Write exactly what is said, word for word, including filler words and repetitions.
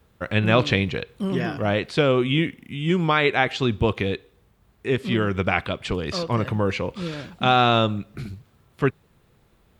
and they'll change it. Mm-hmm. Yeah. Right. So you you might actually book it if you're the backup choice okay. on a commercial. Yeah. Um, for